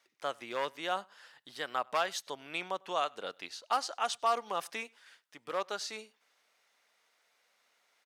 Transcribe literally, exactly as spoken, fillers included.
τα διόδια για να πάει στο μνήμα του άντρα της. Ας, ας πάρουμε αυτή την πρόταση